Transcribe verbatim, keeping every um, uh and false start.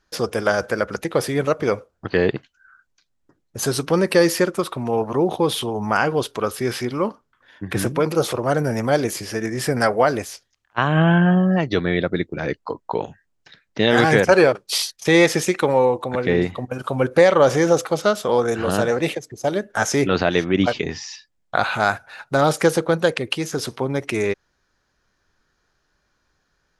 Eso te la, te la platico así bien rápido. Ok. Se supone que hay ciertos como brujos o magos, por así decirlo, que se Ujú. pueden transformar en animales y se le dicen nahuales. Ah, yo me vi la película de Coco. ¿Tiene algo Ah, que ¿en ver? serio? Sí, sí, sí, como, como Ok. el, como el, como el perro, así esas cosas, o de los Ajá. alebrijes que salen, así. Los alebrijes. Ajá. Nada más que hace cuenta que aquí se supone que